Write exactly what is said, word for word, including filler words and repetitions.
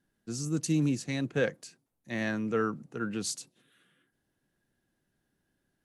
This is the team he's handpicked, and they're they're just